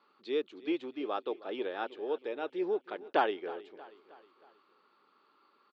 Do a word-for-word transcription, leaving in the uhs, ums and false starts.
જે જુદી જુદી વાતો કહી રહ્યા છો તેનાથી હું કંટાળી ગયો છું.